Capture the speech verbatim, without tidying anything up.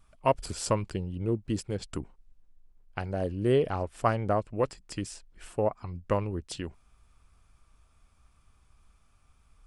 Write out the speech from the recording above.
up to something you know business to, and I lay I'll find out what it is before I'm done with you.